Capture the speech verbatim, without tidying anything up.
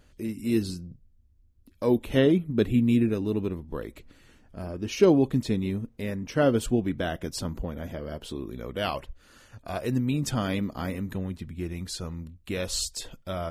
is okay, but he needed a little bit of a break. Uh, the show will continue, and Travis will be back at some point, I have absolutely no doubt. Uh, in the meantime, I am going to be getting some guest uh,